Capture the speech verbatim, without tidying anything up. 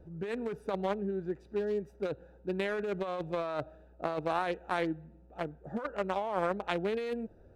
been with someone who's experienced the, the narrative of, uh, of I, I, I hurt an arm, I went in